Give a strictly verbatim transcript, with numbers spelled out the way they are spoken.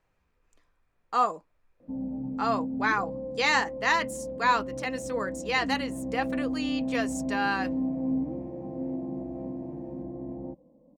Oh. Oh, wow. Yeah, that's... Wow, the Ten of Swords. Yeah, that is definitely just, uh...